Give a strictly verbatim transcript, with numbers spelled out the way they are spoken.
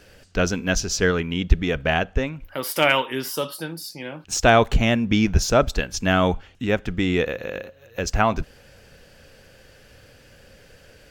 doesn't necessarily need to be a bad thing. How style is substance, you know? Style can be the substance. Now, you have to be uh, as talented